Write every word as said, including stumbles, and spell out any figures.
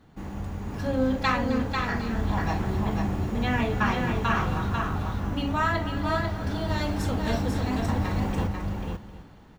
คือการการทางแผนแบบนี้มันแบบง่ายไปหรือเปล่าคะมินว่ามินว่าที่ง่ายสุดก็คือการจัดการ